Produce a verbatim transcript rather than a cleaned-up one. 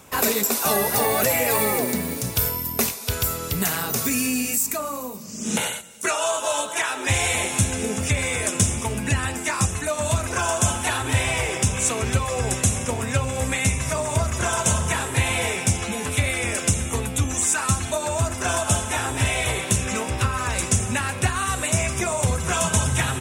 Oreo Nabisco. Provócame, mujer con blanca flor. Provócame, solo con lo mejor. Provócame, mujer con tu sabor. Provócame, no hay nada mejor. Provócame.